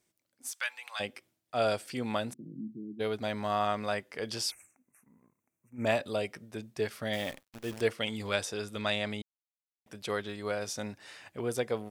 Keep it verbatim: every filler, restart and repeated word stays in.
spending like a few months there with my mom. Like I just met like the different the different U S's, the Miami, the Georgia U S, and it was like a